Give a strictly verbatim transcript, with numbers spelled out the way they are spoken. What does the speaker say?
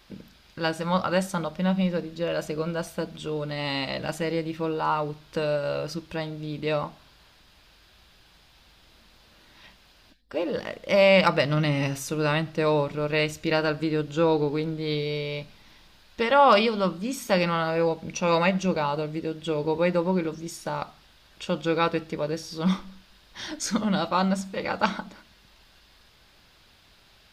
La semo- adesso hanno appena finito di girare la seconda stagione, la serie di Fallout eh, su Prime Video. Quella è, vabbè, non è assolutamente horror, è ispirata al videogioco, quindi... Però io l'ho vista che non avevo, non ci avevo mai giocato al videogioco, poi dopo che l'ho vista ci ho giocato e tipo adesso sono, sono una fan sfegatata.